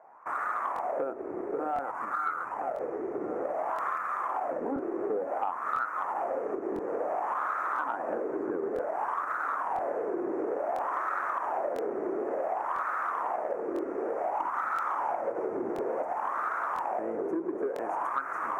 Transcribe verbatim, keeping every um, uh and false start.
But, but I don't think so. Ah, yes, there we go. The temperature is twenty